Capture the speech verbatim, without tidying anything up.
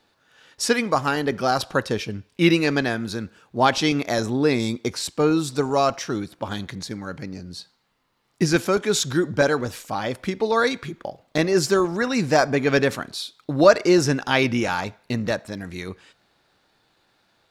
Sitting behind a glass partition, eating M and M's and watching as Ling exposed the raw truth behind consumer opinions. Is a focus group better with five people or eight people? And is there really that big of a difference? What is an I D I, in-depth interview?